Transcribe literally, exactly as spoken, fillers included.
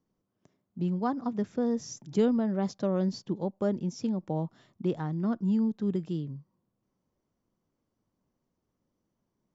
Being one of the first German restaurants to open in Singapore, they are not new to the game.